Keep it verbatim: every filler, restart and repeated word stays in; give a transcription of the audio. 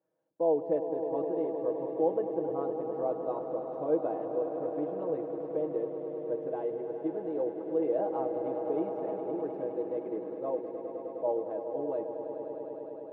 Bol tested positive for a performance-enhancing drug last October and was provisionally suspended, but today he was given the all-clear after his B sample returned a negative result. Bol has always